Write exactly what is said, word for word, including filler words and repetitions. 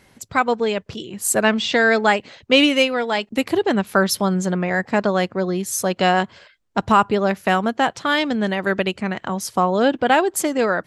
It's probably a piece. And I'm sure like maybe they were like, they could have been the first ones in America to like release like a, a popular film at that time. And then everybody kind of else followed. But I would say they were a